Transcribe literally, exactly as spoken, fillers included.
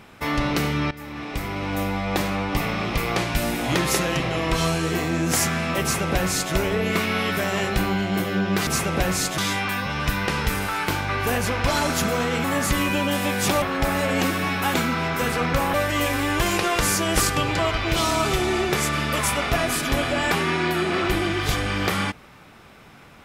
You say noise, it's the best revenge, it's the best. There's a right way, there's even a Victorian way, and there's a Ryan legal system, but noise, it's the best revenge.